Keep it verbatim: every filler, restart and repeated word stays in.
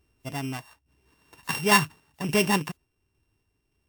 Ja, dann noch. Ach ja, und denk an